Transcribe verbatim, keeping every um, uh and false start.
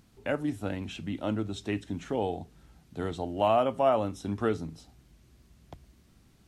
everything should be under the state's control, there is a lot of violence in prisons.